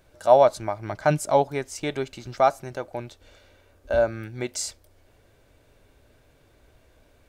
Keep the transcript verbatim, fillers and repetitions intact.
grauer zu machen. Man kann es auch jetzt hier durch diesen schwarzen Hintergrund ähm, mit